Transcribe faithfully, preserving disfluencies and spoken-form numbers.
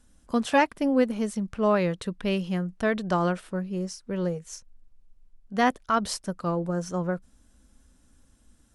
contracting with his employer to pay him thirty dollars for his release. That obstacle was overcome.